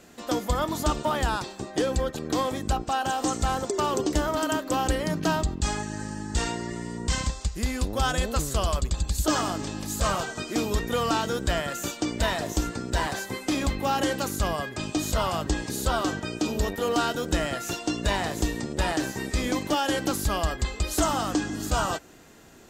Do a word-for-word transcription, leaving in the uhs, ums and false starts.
Então vamos apoiar. Eu vou te convidar para votar no Paulo Câmara quarenta. E o quarenta sobe, sobe, sobe. E o outro lado desce, desce, desce. E o quarenta sobe, sobe, sobe. O outro lado desce, desce, desce. E o quarenta sobe, sobe, sobe.